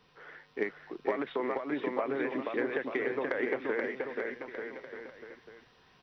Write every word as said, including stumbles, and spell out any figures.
Eh, ¿Cuáles son las principales deficiencias? ¿Qué es lo que hay que hacer?